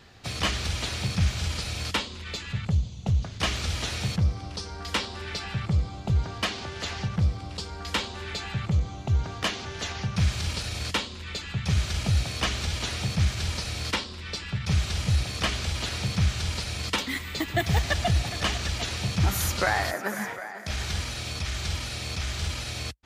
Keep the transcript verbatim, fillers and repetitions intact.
Spread.